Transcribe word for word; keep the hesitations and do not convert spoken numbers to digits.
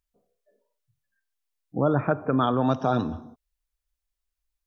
ولا حتى معلومات عامة.